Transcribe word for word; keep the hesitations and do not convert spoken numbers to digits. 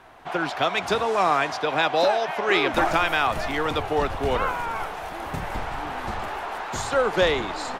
Panthers coming to the line, still have all three of their timeouts here in the fourth quarter. Surveys.